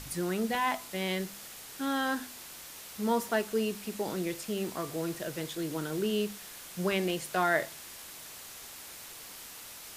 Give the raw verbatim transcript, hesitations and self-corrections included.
doing that, then uh, most likely people on your team are going to eventually want to leave when they start